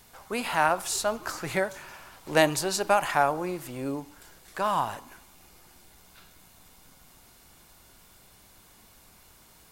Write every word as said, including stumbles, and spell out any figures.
We have some clear lenses about how we view God.